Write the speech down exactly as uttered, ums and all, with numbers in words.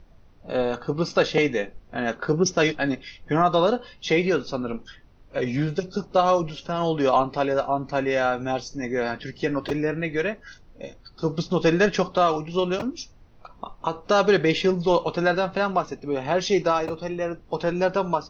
e, Kıbrıs'ta şeydi. Yani Kıbrıs'ta hani Yunan adaları şey diyordu sanırım. e, yüzde kırk daha ucuz falan oluyor Antalya'da Antalya, Mersin'e göre. Yani Türkiye'nin otellerine göre e, Kıbrıs'ın otelleri çok daha ucuz oluyormuş. Hatta böyle beş yıldızlı otellerden falan bahsetti. Böyle her şey dahil oteller otellerden bahsetti.